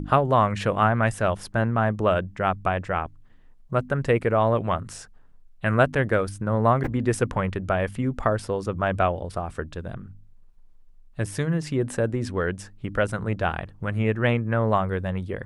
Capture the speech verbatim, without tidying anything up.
How long shall I myself spend my blood drop by drop? Let them take it all at once, and let their ghosts no longer be disappointed by a few parcels of my bowels offered to them." As soon as he had said these words, he presently died, when he had reigned no longer than a year.